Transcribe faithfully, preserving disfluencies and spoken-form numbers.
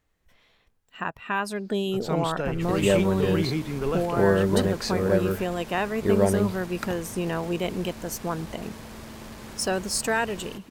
haphazardly At some or stage, Yeah, when emotionally, there's reheating the four or to the minutes or point where you whatever feel like you're everything's running. over because, you know, we didn't get this one thing. So the strategy